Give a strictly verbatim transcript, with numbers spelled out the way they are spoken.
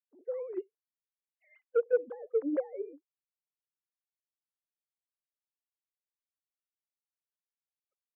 Tôi, tôi ba cũng vậy.